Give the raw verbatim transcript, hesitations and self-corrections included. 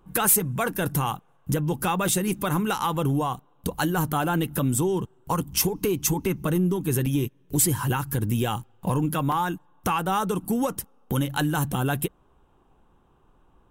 मक्का से बढ़कर था। जब वो काबा शरीफ पर हमला आवर हुआ तो अल्लाह ताला ने कमजोर और छोटे छोटे परिंदों के जरिए उसे हलाक कर दिया और उनका माल, तादाद और कुव्वत उन्हें अल्लाह ताला के